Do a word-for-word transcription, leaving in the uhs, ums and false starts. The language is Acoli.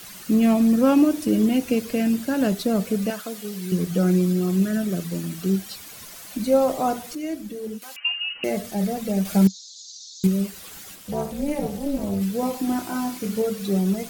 Nyom romo time keken ka laco ki dako guyie donyo i nyom meno labongo dic. Jo ot tye dul matek adada ka ma dok myero gunong bwok ma a ki bot jo me